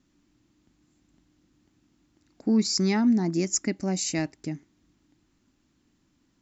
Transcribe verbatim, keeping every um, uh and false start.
кусь ням на детской площадке